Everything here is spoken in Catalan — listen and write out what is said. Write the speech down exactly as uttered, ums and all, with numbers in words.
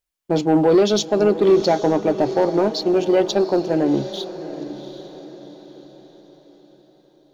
Les bombolles es poden utilitzar com a plataforma si no es llencen contra enemics.